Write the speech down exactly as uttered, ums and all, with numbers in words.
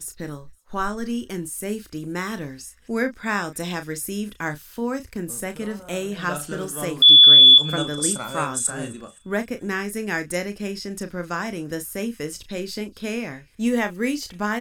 Hospital. Quality and safety matters. We're proud to have received our fourth consecutive A Hospital Safety Grade from the Leapfrog Group, recognizing our dedication to providing the safest patient care. You have reached by